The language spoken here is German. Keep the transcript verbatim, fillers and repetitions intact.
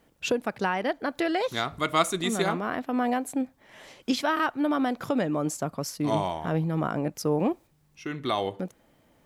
Schön verkleidet natürlich. Ja, was warst du dieses Jahr? Mal einfach mal einen ganzen... Ich war, hab nochmal mein Krümmelmonster-Kostüm, oh. habe ich nochmal angezogen. Schön blau. Mit